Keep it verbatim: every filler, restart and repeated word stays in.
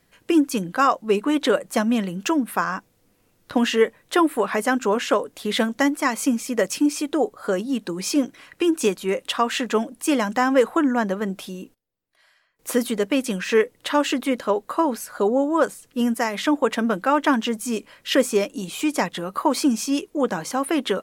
并警告违规者将面临重罚。同时，政府还将着手提升单价信息的清晰度和易读性，并解决超市中计量单位混乱的问题。此举的背景是，超市巨头 Coles 和 Woolworths 因在生活成本高涨之际，涉嫌以虚假折扣信息误导消费者，